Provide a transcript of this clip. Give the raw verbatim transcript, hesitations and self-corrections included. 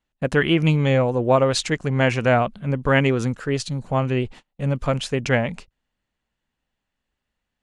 At their evening meal, the water was strictly measured out, and the brandy was increased in quantity in the punch they drank.